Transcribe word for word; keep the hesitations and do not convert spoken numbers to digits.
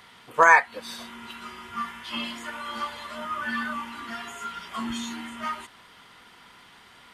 Practice.